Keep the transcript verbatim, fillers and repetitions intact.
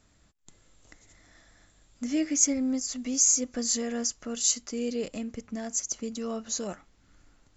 двигатель мицубиси паджеро спорт четыре эм пятнадцать видеообзор